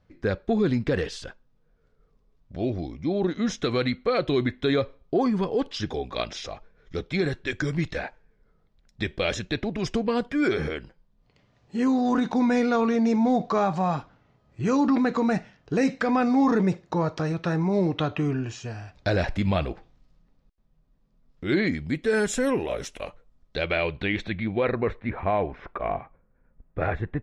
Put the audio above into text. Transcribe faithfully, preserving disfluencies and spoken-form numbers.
puhelin kädessä. Puhuin juuri ystäväni päätoimittaja Oiva Otsikon kanssa, ja tiedättekö mitä? Te pääsette tutustumaan työhön. Juuri kun meillä oli niin mukavaa. Joudummeko me leikkaamaan nurmikkoa tai jotain muuta tylsää? Älähti Manu. Ei mitään sellaista. Tämä on teistäkin varmasti hauskaa. Pääsette